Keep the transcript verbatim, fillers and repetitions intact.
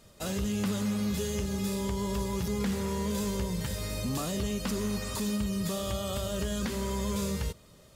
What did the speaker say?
அலை வந்து மோதுமோ மலை தூக்கும் பாரமோ